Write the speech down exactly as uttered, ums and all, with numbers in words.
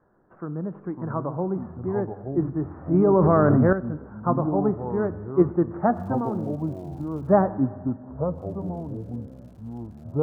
for ministry, and how the Holy Spirit is the seal of our inheritance, how the Holy Spirit is the testimony that